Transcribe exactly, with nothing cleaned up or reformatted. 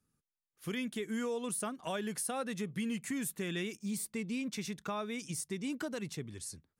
Frink'e üye olursan aylık sadece bin iki yüz T L'ye istediğin çeşit kahveyi istediğin kadar içebilirsin.